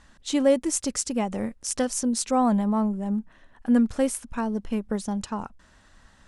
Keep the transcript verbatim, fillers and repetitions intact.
She laid the sticks together, stuffed some straw in among them, and then placed the pile of papers on top.